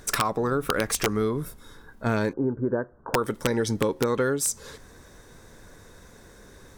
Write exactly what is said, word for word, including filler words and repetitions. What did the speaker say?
Cobbler for an extra move. Uh, E M P deck, Corvid Planers and Boat Builders.